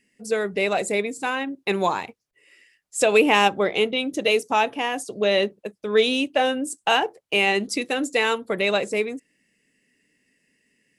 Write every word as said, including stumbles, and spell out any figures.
observe daylight savings time and why. So we have, we're ending today's podcast with three thumbs up and two thumbs down for daylight savings.